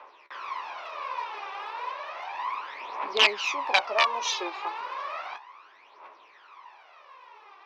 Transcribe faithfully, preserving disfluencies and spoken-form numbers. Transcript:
Я ищу программу шефа.